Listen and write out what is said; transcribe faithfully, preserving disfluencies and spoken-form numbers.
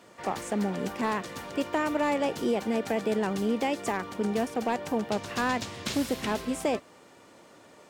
เกาะสมุยค่ะติดตามรายละเอียดในประเด็นเหล่านี้ได้จากคุณยศวัฒน์ พงษ์ประภาสผู้สื่อข่าวพิเศษ